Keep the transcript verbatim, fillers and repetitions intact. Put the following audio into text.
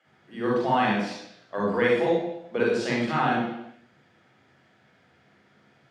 your clients are grateful, but at the same time,